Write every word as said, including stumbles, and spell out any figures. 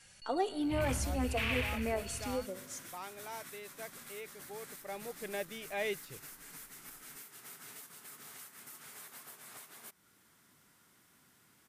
I'll let you know as soon as I hear from Mary Stevens. बांग्लादेशक एक गोट प्रमुख नदी अछि।